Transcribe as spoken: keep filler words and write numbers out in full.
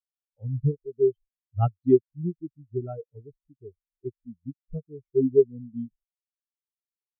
অন্ধ্রপ্রদেশ রাজ্যের তিরুপতি জেলায় অবস্থিত একটি বিখ্যাত শৈব মন্দির।